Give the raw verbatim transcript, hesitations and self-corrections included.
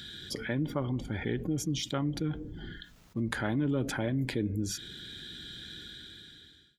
aus einfachen Verhältnissen stammte und keine Lateinkenntnisse